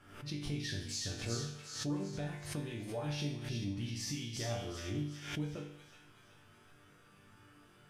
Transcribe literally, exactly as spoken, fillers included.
Education Center rode back from a Washington, D C gathering with a